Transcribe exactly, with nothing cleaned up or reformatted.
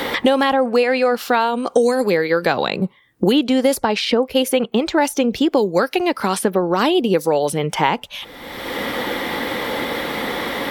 No matter where you're from or where you're going, we do this by showcasing interesting people working across a variety of roles in tech